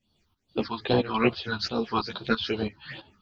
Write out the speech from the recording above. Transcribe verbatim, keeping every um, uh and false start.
The volcano eruption itself was a catastrophe.